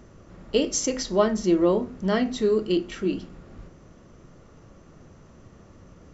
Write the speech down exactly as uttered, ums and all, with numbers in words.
eight six one zero nine two eight three